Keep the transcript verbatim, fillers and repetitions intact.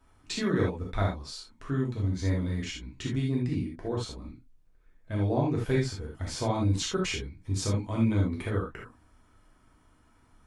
Material of the palace proved on examination to be indeed porcelain, and along the face of it I saw an inscription in some unknown character.